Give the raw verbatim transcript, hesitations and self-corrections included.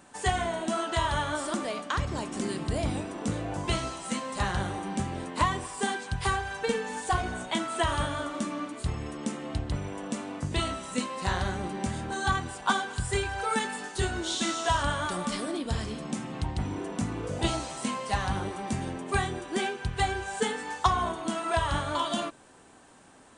Settle down. Someday I'd like to live there. Busy town has such happy sights and sounds. Busy town, lots of secrets to be found. Don't tell anybody. Busy town, friendly faces all around. All around.